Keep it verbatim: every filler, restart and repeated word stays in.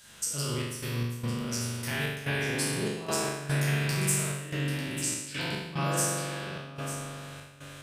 Also jetzt also keine, keine großen Hochhäuser, keine Pizza, schon Maß.